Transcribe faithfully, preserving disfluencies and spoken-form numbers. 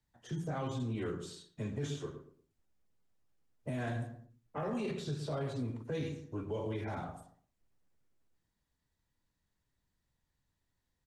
two thousand years in history. And are we exercising faith with what we have?